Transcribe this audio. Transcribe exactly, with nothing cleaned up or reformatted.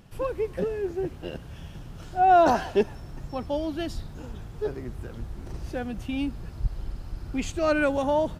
Fucking crazy. Ah, what hole is this? I think it's seventeen. seventeen. We started at what hole?